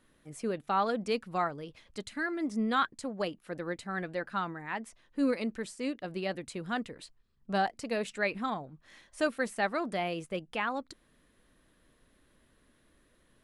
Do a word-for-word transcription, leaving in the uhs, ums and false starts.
who had followed Dick Varley, determined not to wait for the return of their comrades, who were in pursuit of the other two hunters, but to go straight home. So for several days they galloped